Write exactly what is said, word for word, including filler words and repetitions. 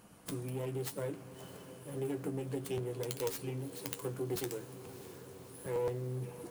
V I this file, and you have to make the changes like S Linux equal to disable, and